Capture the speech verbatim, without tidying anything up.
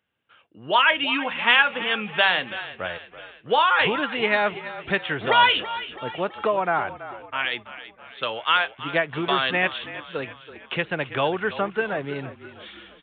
Why do you have him then? Right. Why? Who does he have pictures right. of? Like, what's going on? I. So I. You got Goober Snatch like kissing a goat or something? I mean.